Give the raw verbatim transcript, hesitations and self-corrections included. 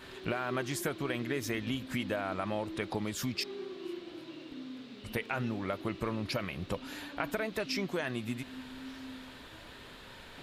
La magistratura inglese liquida la morte come suicidio, annulla quel pronunciamento. A trentacinque anni di